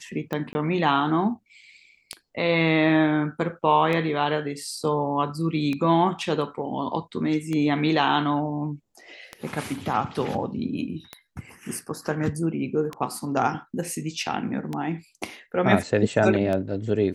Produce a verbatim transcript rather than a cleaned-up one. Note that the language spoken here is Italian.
trasferita anche a Milano, eh, per poi arrivare adesso a Zurigo, cioè dopo otto mesi a Milano è capitato di, di spostarmi a Zurigo, che qua sono da, da sedici anni ormai. Però mi ha Ah, sedici fatto... anni a, a Zurigo.